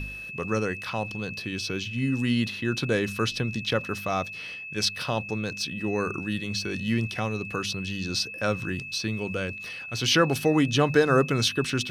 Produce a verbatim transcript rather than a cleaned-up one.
but rather a compliment to you. So as you read here today, First Timothy chapter five, this complements your reading so that you encounter the person of Jesus every single day. Uh, so Cheryl, before we jump in or open the scriptures to